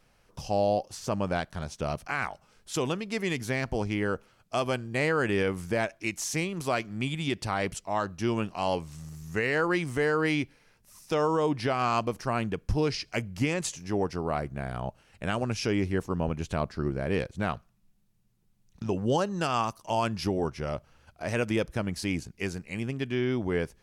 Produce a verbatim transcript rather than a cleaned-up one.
call some of that kind of stuff out. So let me give you an example here of a narrative that it seems like media types are doing a very, very thorough job of trying to push against Georgia right now. And I want to show you here for a moment just how true that is. Now, the one knock on Georgia ahead of the upcoming season isn't anything to do with